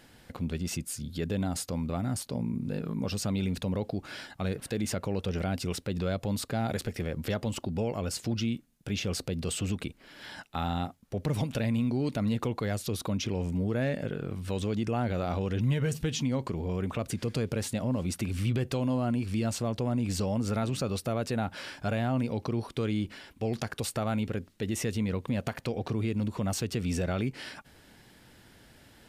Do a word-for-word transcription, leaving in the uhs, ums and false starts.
V dvetisícjedenásť dvanásť možno sa mýlim v tom roku, ale vtedy sa kolotoč vrátil späť do Japonska, respektíve v Japonsku bol, ale z Fuji prišiel späť do Suzuki. A po prvom tréningu tam niekoľko jazdcov skončilo v múre, v ozvodidlách a hovorím, nebezpečný okruh. Hovorím, chlapci, toto je presne ono. Vy z tých vybetónovaných, vyasfaltovaných zón zrazu sa dostávate na reálny okruh, ktorý bol takto stavaný pred päťdesiatimi rokmi a takto okruhy jednoducho na svete vyzerali.